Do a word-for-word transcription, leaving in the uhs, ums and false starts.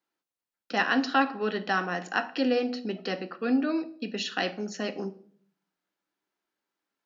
Der Antrag wurde damals abgelehnt mit der Begründung, die Beschreibung sei unzutreffend.